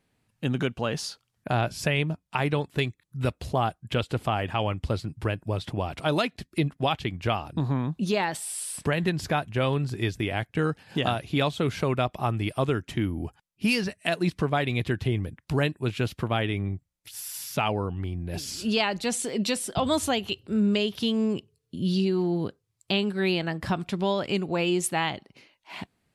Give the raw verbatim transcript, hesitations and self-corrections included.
in The Good Place. Uh, same. I don't think the plot justified how unpleasant Brent was to watch. I liked in watching John. Mm-hmm. Yes. Brandon Scott Jones is the actor. Yeah. Uh, he also showed up on the other two. He is at least providing entertainment. Brent was just providing sour meanness. Yeah, just just almost like making you angry and uncomfortable in ways that